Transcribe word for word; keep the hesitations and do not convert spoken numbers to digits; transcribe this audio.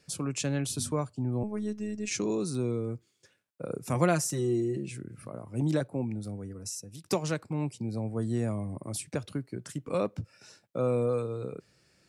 sur le channel ce soir qui nous ont envoyé des, des choses. Enfin euh, euh, voilà, c'est je, voilà, Rémi Lacombe nous a envoyé, voilà, c'est ça. Victor Jacquemont qui nous a envoyé un, un super truc trip hop. Euh,